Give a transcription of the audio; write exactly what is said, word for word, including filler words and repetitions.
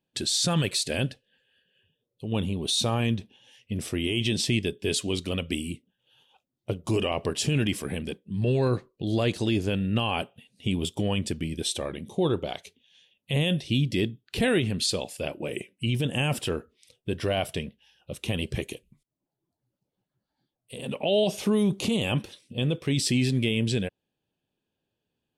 to some extent when he was signed in free agency that this was going to be a good opportunity for him, that more likely than not, he was going to be the starting quarterback. And he did carry himself that way, even after the drafting of Kenny Pickett. And all through camp and the preseason games and